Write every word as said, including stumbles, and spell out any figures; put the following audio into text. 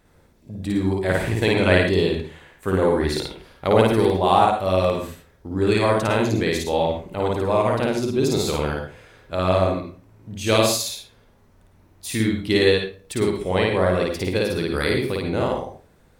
do everything that I did for no reason. I went through a lot of really hard times in baseball. I went through a lot of hard times as a business owner. Um, just to get to a point where I like take that to the grave, like no.